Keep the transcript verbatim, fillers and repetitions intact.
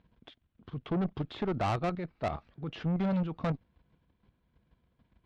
돈을 부치러 나가겠다 뭐 준비하는 족한